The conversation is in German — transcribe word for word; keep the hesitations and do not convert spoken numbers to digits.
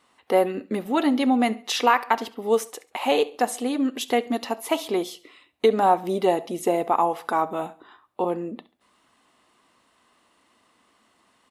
Denn mir wurde in dem Moment schlagartig bewusst, hey, das Leben stellt mir tatsächlich immer wieder dieselbe Aufgabe. Und